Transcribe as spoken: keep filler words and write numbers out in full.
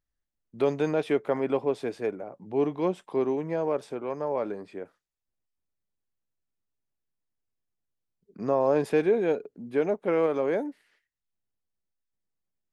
¿Dónde nació Camilo José Cela? ¿Burgos, Coruña, Barcelona o Valencia? No, en serio, yo, yo no creo, ¿lo bien?